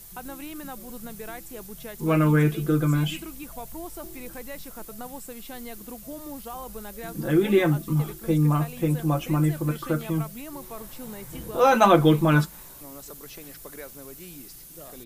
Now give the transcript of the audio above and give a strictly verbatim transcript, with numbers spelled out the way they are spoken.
Одновременно будут набирать и обучать водителей. Среди других вопросов, переходящих от одного совещания к другому, жалобы на грязную воду от жителей крымской столицы. Решение проблемы поручил найти главу. У нас обращение по грязной воде есть.